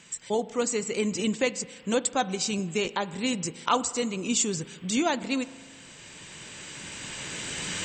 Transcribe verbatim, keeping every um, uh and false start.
whole process and, in fact, not publishing the agreed outstanding issues. Do you agree with